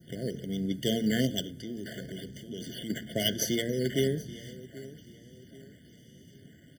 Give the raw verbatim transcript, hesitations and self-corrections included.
hard. I mean, we don't know how to do this. There's a, there's a huge privacy area here.